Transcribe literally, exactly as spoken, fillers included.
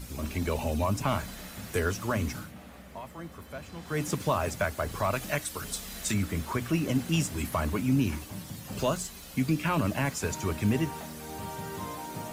one can go home on time. There's Grainger, offering professional-grade supplies backed by product experts so you can quickly and easily find what you need. Plus, you can count on access to a committed